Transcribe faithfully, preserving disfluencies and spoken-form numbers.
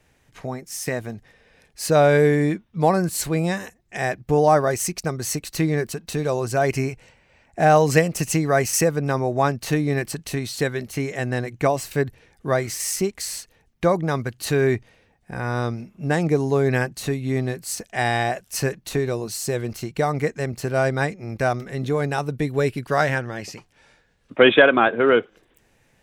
point seven. So Modern Swinger at Bulli, race six, number six, two units at two dollars eighty. Al's Entity, race seven, number one, two units at two dollars seventy. And then at Gosford, race six, dog number two, um, Nanga Luna, two units at two dollars seventy. Go and get them today, mate, and um, enjoy another big week of greyhound racing. Appreciate it, mate. Hooroo.